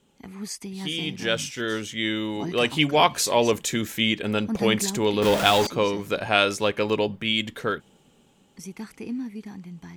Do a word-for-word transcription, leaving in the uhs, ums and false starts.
He gestures you, like he walks all of two feet and then points to a little alcove that has like a little bead curtain.